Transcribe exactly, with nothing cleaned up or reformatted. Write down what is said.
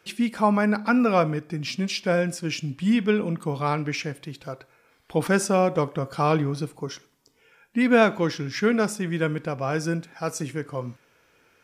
wie kaum ein anderer mit den Schnittstellen zwischen Bibel und Koran beschäftigt hat. Professor Doktor Karl Josef Kuschel. Lieber Herr Kuschel, schön, dass Sie wieder mit dabei sind. Herzlich willkommen.